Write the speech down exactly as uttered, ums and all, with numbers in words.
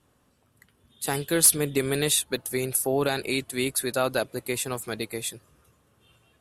Chancres may diminish between four and eight weeks without the application of medication.